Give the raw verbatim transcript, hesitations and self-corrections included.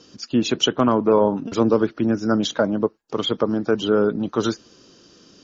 się przekonał do rządowych pieniędzy na mieszkanie, bo proszę pamiętać, że nie korzysta